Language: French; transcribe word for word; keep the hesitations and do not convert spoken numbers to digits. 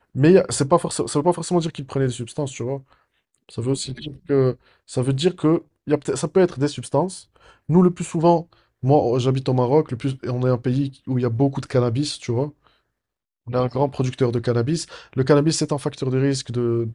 Mais c'est pas forcément, ça veut pas forcément dire qu'il prenait des substances, tu vois. Ça veut aussi dire que, ça veut dire que il y a peut-être- ça peut être des substances. Nous, le plus souvent, moi, j'habite au Maroc, le plus, et on est un pays où il y a beaucoup de cannabis, tu vois. On est un grand producteur de cannabis. Le cannabis, c'est un facteur de risque de,